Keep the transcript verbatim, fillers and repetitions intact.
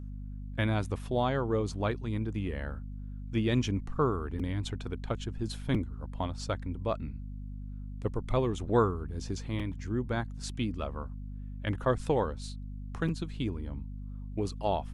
and as the flyer rose lightly into the air, the engine purred in answer to the touch of his finger upon a second button. The propellers whirred as his hand drew back the speed lever, and Carthoris, Prince of Helium, was off